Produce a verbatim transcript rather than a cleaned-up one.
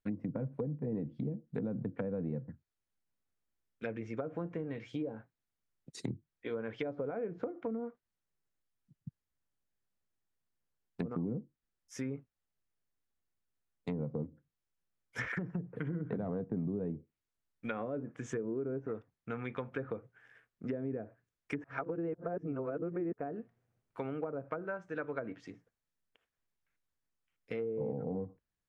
Principal fuente de energía de la, del planeta Tierra. La principal fuente de energía. Sí. Digo, energía solar, el sol, pues, ¿no? ¿Estás no? seguro? Sí. Tienes razón. Era ponerte en duda ahí. No, estoy seguro, eso. No es muy complejo. Ya, mira. Que se Japón de paz innovador vegetal como un guardaespaldas del apocalipsis. Eh, oh.